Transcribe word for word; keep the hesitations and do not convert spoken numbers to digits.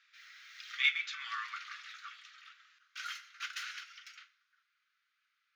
Maybe tomorrow at